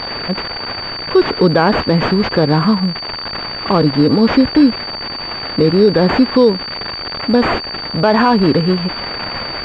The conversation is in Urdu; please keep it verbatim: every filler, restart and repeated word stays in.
کچھ اداس محسوس کر رہا ہوں اور یہ موسیقی میری اداسی کو بس بڑھا ہی رہی ہے۔